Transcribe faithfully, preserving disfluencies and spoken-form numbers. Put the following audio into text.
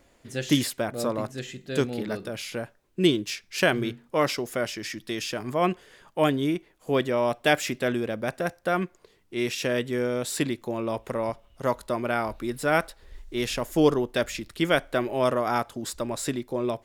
tíz perc alatt tökéletesre. Nincs, semmi. Mm. Alsó-felső sütésem van. Annyi, hogy a tepsit előre betettem, és egy uh, szilikonlapra raktam rá a pizzát, és a forró tepsit kivettem, arra áthúztam a szilikonlap